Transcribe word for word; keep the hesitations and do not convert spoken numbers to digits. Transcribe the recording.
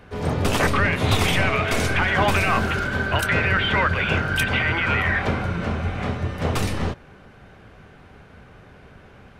Chris, Sheva, how you holding up? I'll be there shortly. Just hang in there.